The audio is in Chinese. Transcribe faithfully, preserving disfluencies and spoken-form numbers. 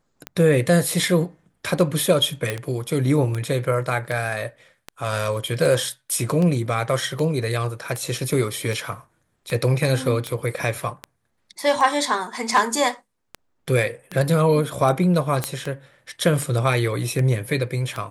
对，但是其实它都不需要去北部，就离我们这边儿大概，呃，我觉得是几公里吧，到十公里的样子，它其实就有雪场，在冬天的时候嗯，就会开放。所以滑雪场很常见。对，然后滑冰的话，其实政府的话有一些免费的冰场，